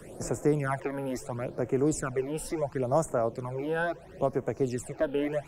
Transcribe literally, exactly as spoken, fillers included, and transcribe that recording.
sostegno anche il Ministro, perché lui sa benissimo che la nostra autonomia, proprio perché è gestita bene,